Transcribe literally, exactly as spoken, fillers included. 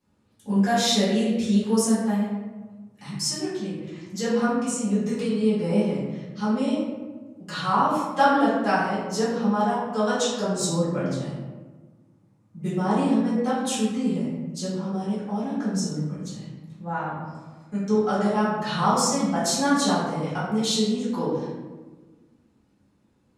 उनका शरीर ठीक हो सकता है? एब्सोल्युटली। जब हम किसी युद्ध के लिए गए हैं, हमें घाव तब लगता है जब हमारा कवच कमज़ोर पड़ जाए। बीमारी हमें तब छूती है जब हमारे ऑरा कमज़ोर पड़ जाए। वाह! तो अगर आप घाव से बचना चाहते हैं, अपने शरीर को